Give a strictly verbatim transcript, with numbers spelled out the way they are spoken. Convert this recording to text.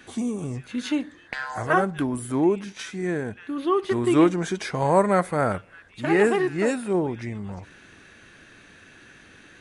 کی؟ چی چی؟ اولا دو زوج چیه؟ دو زوج دو زوج میشه چهار نفر. یه یه زوجیم ما.